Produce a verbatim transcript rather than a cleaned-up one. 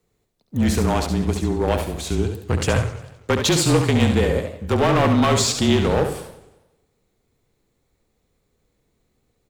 euthanize me with your rifle, sir. Okay. But just looking in there, the one I'm most scared of